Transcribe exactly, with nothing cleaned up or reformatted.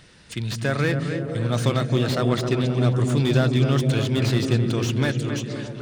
Finisterre, en una zona cuyas aguas tienen una profundidad de unos tres mil seiscientos metros.